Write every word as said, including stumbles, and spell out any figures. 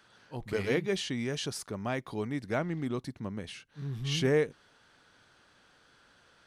Okay. ברגע שיש הסכמה עקרונית, גם אם היא לא תתממש, mm-hmm. ש...